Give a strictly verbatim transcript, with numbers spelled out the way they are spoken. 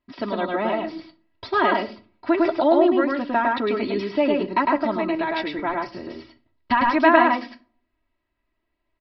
similar brands. Plus, Quince only works with factories that use safe and ethical manufacturing practices. Pack your bags.